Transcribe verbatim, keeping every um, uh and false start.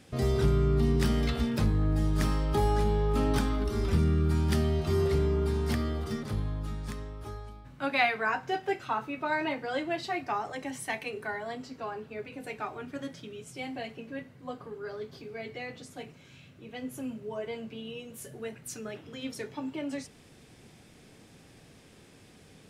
Okay, I wrapped up the coffee bar and I really wish I got like a second garland to go on here because I got one for the T V stand, but I think it would look really cute right there. Just like even some wooden beads with some like leaves or pumpkins or something.